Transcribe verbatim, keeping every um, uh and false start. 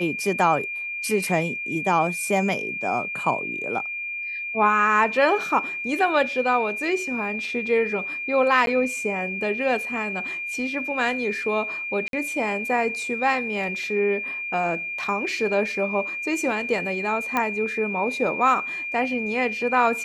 以制造制成一道鲜美的烤鱼了。哇，真好！你怎么知道我最喜欢吃这种又辣又咸的热菜呢？其实不瞒你说，我之前在去外面吃呃堂食的时候，最喜欢点的一道菜就是毛血旺。但是你也知道，